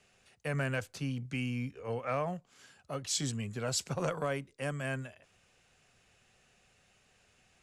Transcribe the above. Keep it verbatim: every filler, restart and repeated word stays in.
M N F T B O L. Uh, excuse me, did I spell that right? M N